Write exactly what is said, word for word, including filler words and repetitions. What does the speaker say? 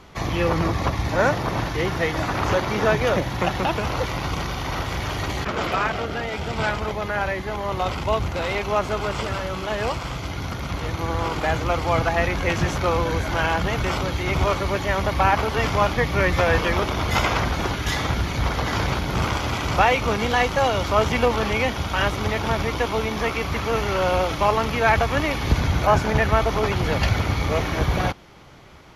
के हुनु केही छैन सकिसक्यो बाटो चाहिँ एकदम राम्रो बनाएर रहेछ म लगभग एक वर्षपछि आएँलाई हो म ब्याचलर पढ्दाखेरि थेसिसको उसमा आएँ त्यसपछि एक वर्षपछि आउँदा बाटो चाहिँ पर्फेक्ट रहेछ अहिलेको बाइक हुनेलाई त सजिलो पनि क्या पाँच मिनटमा फिट पुगिन्छ किर्तिपुर कलङ्कीबाट पनि दस मिनटमा त पुगिन्छ